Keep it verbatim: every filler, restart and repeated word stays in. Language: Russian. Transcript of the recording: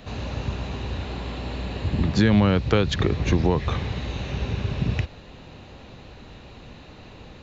Где моя тачка, чувак?